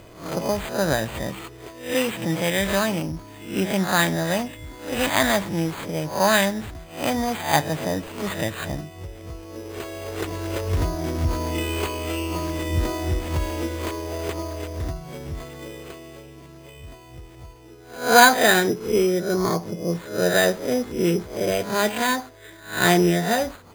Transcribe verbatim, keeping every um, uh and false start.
tuberculosis, please consider joining. You can find the link to the M S News Today forums in this episode's description. Welcome to the Multiple Sclerosis News Today podcast. I'm your host,